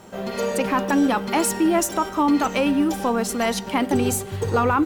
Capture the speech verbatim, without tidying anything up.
即刻登入 sbs.com.au forward slash Cantonese 瀏覽